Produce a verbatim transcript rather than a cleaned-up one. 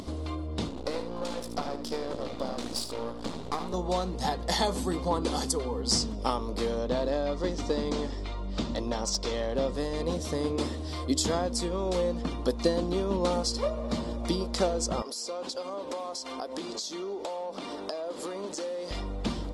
In life I care about the score. I'm the one that everyone adores. I'm good at everything and not scared of anything. You tried to win, but then you lost, because I'm such a boss. I beat you all every day.